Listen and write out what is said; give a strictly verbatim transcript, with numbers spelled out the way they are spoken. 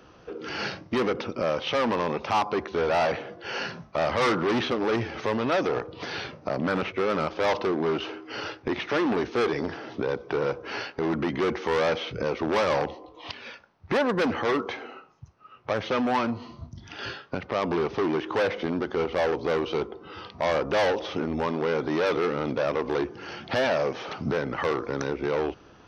give a, t- a sermon on a topic that I uh, heard recently from another uh, minister, and I felt it was extremely fitting that uh, it would be good for us as well. Have you ever been hurt by someone? That's probably a foolish question, because all of those that are adults in one way or the other undoubtedly have been hurt. And as the old